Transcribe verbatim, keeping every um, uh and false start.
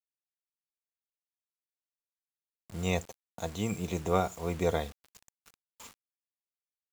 нет один или два выбирай